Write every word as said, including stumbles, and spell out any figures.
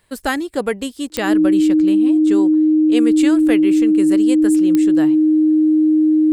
ہندوستانی کبڈی کی چار بڑی شکلیں ہیں جو امیچور فیڈریشن کے ذریعے تسلیم شدہ ہیں۔